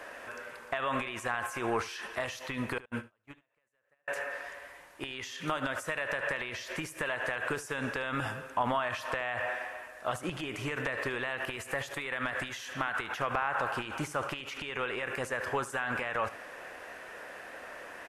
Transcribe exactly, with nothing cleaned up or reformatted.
evangelizációs estünkön a gyülekezetet, és nagy-nagy szeretettel és tisztelettel köszöntöm a ma este az igét hirdető lelkész testvéremet is, Máté Csabát, aki Tiszakécskéről érkezett hozzánk erre a